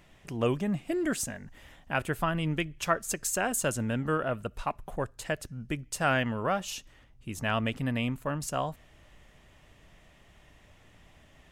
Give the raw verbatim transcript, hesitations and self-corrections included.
Logan Henderson. After finding big chart success as a member of the pop quartet Big Time Rush, he's now making a name for himself